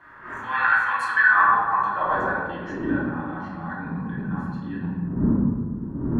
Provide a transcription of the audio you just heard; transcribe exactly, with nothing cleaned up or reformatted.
Juan Alfonso de Haro konnte dabei seinen Gegenspieler Lara schlagen und inhaftieren.